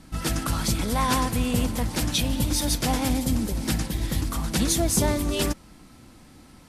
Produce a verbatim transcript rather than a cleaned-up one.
Cos'è la vita che ci sospende con i suoi segni